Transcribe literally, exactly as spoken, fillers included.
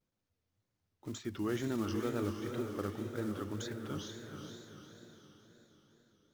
Constitueix una mesura de l'aptitud per a comprendre conceptes.